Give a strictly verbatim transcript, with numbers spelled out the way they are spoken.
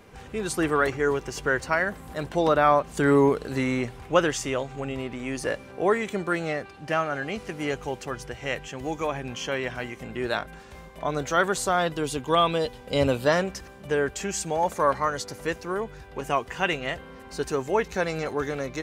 You can just leave it right here with the spare tire and pull it out through the weather seal when you need to use it. Or you can bring it down underneath the vehicle towards the hitch, and we'll go ahead and show you how you can do that. On the driver's side, there's a grommet and a vent. They're too small for our harness to fit through without cutting it. So to avoid cutting it, we're gonna get